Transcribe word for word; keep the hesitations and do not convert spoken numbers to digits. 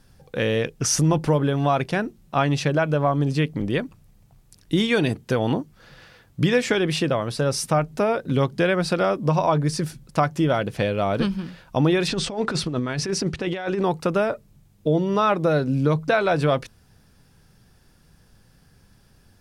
e, ısınma problemi varken aynı şeyler devam edecek mi diye. İyi yönetti onu. Bir de şöyle bir şey de var. Mesela startta Leclerc'e mesela daha agresif taktiği verdi Ferrari. Hı hı. Ama yarışın son kısmında Mercedes'in pite geldiği noktada onlar da Leclerc'le acaba